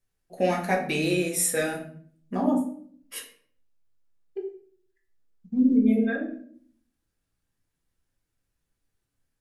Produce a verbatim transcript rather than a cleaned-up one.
com a cabeça. Nossa, menina.